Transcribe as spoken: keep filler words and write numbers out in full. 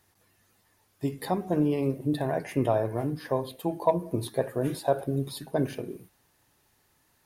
The accompanying interaction diagram shows two Compton scatterings happening sequentially.